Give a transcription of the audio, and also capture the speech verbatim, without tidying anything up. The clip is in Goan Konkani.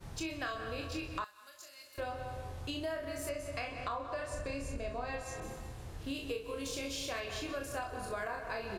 ची नामनेची आत्मचरित्र inner recess and outer space memoirs ही एकोणीसशे शहाऐंशी वर्सा उजवाडाक आयली.